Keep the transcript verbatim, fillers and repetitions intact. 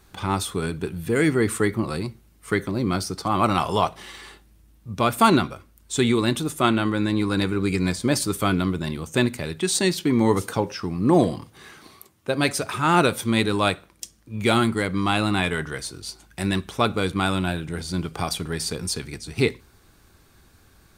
password, but very, very frequently, frequently, most of the time, I don't know, a lot, by phone number. So you will enter the phone number and then you'll inevitably get an S M S to the phone number and then you authenticate. It just seems to be more of a cultural norm. That makes it harder for me to like go and grab Mailinator addresses and then plug those Mailinator addresses into password reset and see if it gets a hit.